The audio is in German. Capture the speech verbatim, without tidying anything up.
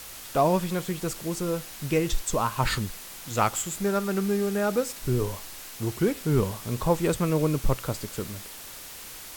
Da hoffe ich natürlich, das große Geld zu erhaschen. Sagst du es mir dann, wenn du Millionär bist? Ja. Wirklich? Ja. Dann kaufe ich erstmal eine Runde Podcast-Equipment.